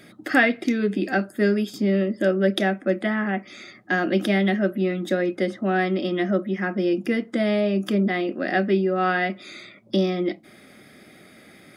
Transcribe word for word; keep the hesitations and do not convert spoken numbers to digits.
part two will be up really soon, so look out for that. Um, again, I hope you enjoyed this one, and I hope you have a good day, a good night, wherever you are, and